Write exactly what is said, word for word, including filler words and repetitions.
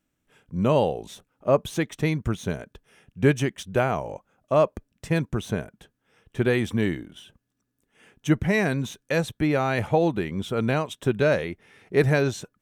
Nulls, up sixteen percent. Digix Dow, up ten percent. Today's news. Japan's S B I Holdings announced today it has